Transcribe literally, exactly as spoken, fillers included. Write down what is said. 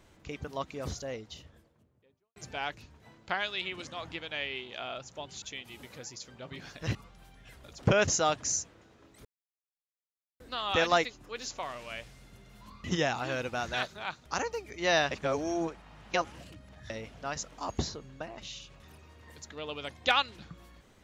Keeping Lockie off stage. It's back. Apparently he was not given a uh, sponsor opportunity because he's from W A. That's Perth sucks. No, They're I like... think we're just far away. Yeah, I heard about that. I don't think... Yeah. Ooh, yep. Hey, nice up smash. It's Gorilla with a gun!